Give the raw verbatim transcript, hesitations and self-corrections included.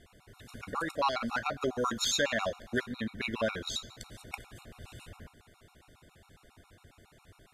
At the very bottom, I have the word sale written in big letters.